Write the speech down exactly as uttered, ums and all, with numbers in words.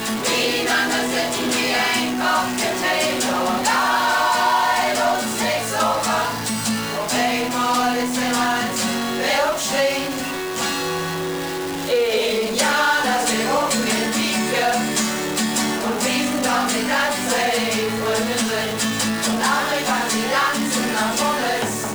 Lean on the sitting, we ain't got potato. I don't say so much. Obey Molly Simmons, Bill Sheen. Indianer, sie rufen in Wieke. Und Wiesen kommen in das See, Brücken sind. Und Afrika, die Lanzen nach Bummels.